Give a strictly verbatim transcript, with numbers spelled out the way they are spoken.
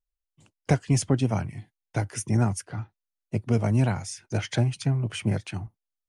Tak niespodziewanie, tak znienacka, jak bywa nieraz ze szczęściem lub śmiercią.